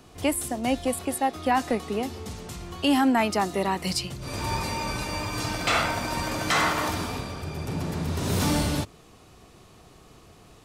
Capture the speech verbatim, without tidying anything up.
किस समय किसके साथ क्या करती है ये हम नहीं जानते राधे जी।